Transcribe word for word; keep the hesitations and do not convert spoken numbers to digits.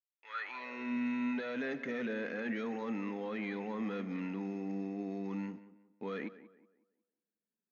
وإن لك لأجرا غير ممنون.